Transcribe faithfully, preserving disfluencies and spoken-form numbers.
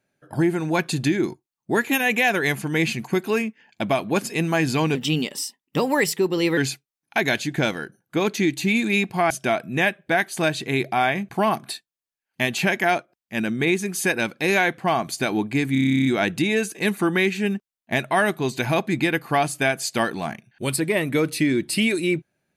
or even what to do. Where can I gather information quickly about what's in my zone of genius? Don't worry, Scuba Believers. I got you covered. Go to tuepods.net backslash AI prompt and check out an amazing set of A I prompts that will give you ideas, information, and articles to help you get across that start line. Once again, go to TUE